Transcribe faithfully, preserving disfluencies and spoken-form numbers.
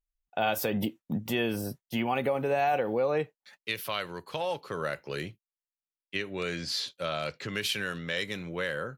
Uh, so do, does, do you want to go into that, or Willie? If I recall correctly, it was uh, Commissioner Megan Ware